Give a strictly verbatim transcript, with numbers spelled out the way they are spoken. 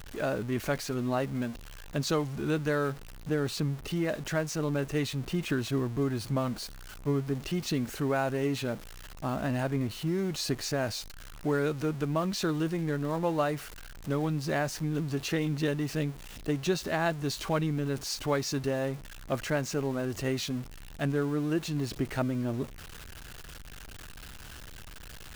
uh, the effects of enlightenment. And so th there, there are some transcendental meditation teachers who are Buddhist monks who have been teaching throughout Asia uh, and having a huge success, where the, the monks are living their normal life. No one's asking them to change anything. They just add this twenty minutes twice a day of transcendental meditation, and their religion is becoming a